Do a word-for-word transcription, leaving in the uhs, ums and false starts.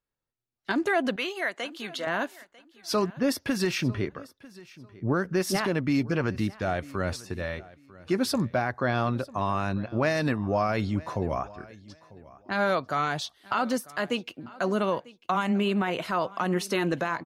I'm thrilled to be here. Thank you, Jeff. So this position paper, we're, this yeah. is going to be a bit of a deep dive for us today. Give us some background on when and why you co-authored it. Oh, gosh. I'll just, I think a little on me might help understand the back